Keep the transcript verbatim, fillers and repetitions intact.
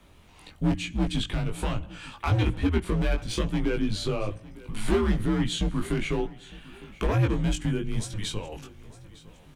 which which is kind of fun. I'm going to pivot from that to something that is uh, very, very superficial, but I have a mystery that needs to be solved.